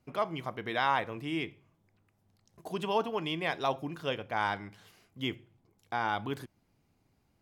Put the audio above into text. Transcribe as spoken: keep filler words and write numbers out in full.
ก็มีความเป็นไปได้ตรงที่คุณจะบอกว่าทุกวันนี้เนี่ยเราคุ้นเคยกับการหยิบอ่ามือถือ